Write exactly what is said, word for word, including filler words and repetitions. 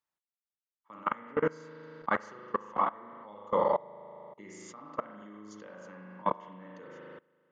Anhydrous isopropyl alcohol is sometimes used as an alternative.